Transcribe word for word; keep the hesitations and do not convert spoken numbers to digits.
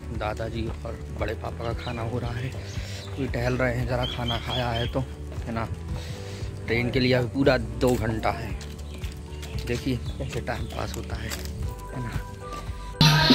दादाजी और बड़े पापा का खाना हो रहा है, तो टहल रहे हैं। ज़रा खाना खाया है तो है ना। ट्रेन के लिए अभी पूरा दो घंटा है। देखिए कैसे टाइम पास होता है है ना।